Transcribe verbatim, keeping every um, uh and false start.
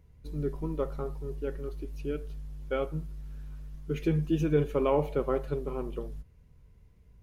Grunderkrankung diagnostiziert werden, bestimmt diese den Verlauf der weiteren Behandlung.